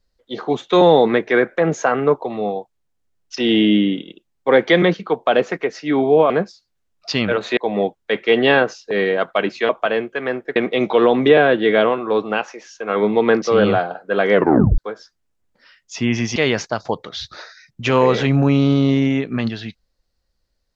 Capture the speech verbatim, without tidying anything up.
Y justo me quedé pensando como si, porque aquí en México parece que sí hubo, ¿no? Sí. Pero sí, como pequeñas eh, apariciones, aparentemente. En, en Colombia llegaron los nazis en algún momento sí. de, la, de la guerra, pues. Sí, sí, sí, ahí hasta fotos. Yo eh. soy muy, men, yo soy